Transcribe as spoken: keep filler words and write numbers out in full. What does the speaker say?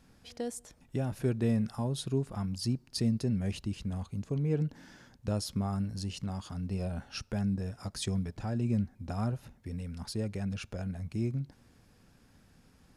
Ja, für den Ausruf am siebzehnten möchte ich noch informieren, dass man sich noch an der Spendeaktion beteiligen darf. Wir nehmen noch sehr gerne Spenden entgegen.